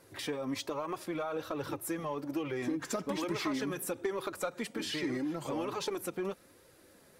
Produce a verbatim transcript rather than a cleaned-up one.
כשהמשטרה מפעילה עליך לחצים מאוד גדולים, קצת פשפשים. ואומרים לך שמצפים לך קצת פשפשים, נכון. ואומרים לך שמצפים לך...